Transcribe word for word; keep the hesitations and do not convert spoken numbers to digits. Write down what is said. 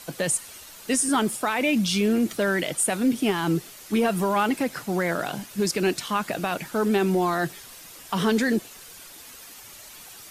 this. This is on Friday, June third at seven p.m. We have Veronica Carrera, who's going to talk about her memoir, one hundred